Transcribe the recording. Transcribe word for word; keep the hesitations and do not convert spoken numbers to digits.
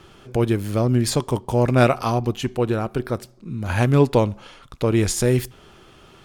pôjde veľmi vysoko corner, alebo či pôjde napríklad Hamilton, ktorý je safe.